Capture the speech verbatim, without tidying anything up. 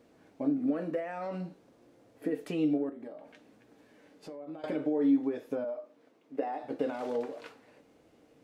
One, one down, fifteen more to go. So I'm not going to bore you with uh, that, but then I will